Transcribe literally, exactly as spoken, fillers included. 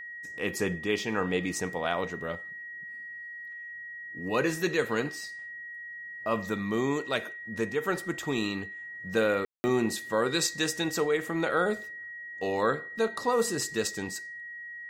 it's addition or maybe simple algebra. What is the difference of the moon, like the difference between the moon's furthest distance away from the Earth or the closest distance